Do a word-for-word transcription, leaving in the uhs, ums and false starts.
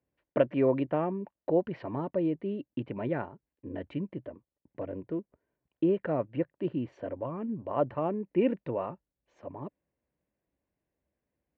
प्रतियोगितां कोऽपि समापयति इति मया न चिन्तितम्, परन्तु एका व्यक्तिः सर्वान् बाधान् तीर्त्वा समाप्तवान्।